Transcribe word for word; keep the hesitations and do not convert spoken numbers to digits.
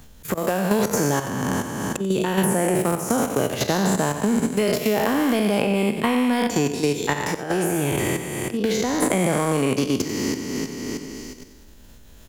Vorgang hochzuladen. Die Anzeige von Software-Bestandsdaten wird für AnwenderInnen einmal täglich aktualisiert. Die Bestandsänderungen im Digital